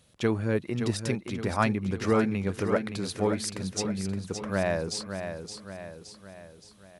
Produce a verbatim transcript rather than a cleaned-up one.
Joe heard indistinctly behind him the droning of the rector's voice continuing the prayers.